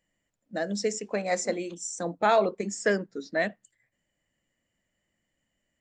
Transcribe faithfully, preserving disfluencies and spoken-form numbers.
Não sei se conhece ali em São Paulo, tem Santos, né?